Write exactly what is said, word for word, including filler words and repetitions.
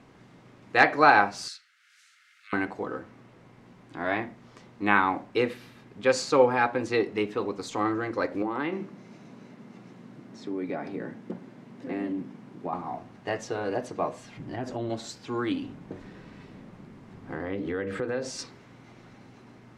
That glass, one and a quarter. All right. Now, if just so happens it they fill with a strong drink like wine, let's see what we got here. And wow, that's uh that's about th that's almost three. All right, you ready for this?